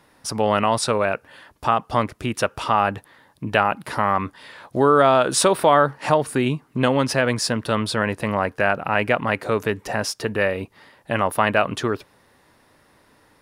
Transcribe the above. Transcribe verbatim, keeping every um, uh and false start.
and also at pop punk pizza pod dot com. We're uh, so far healthy. No one's having symptoms or anything like that. I got my COVID test today, and I'll find out in two or three